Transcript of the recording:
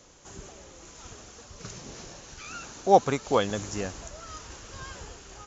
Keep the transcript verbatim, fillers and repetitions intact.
О, прикольно, где?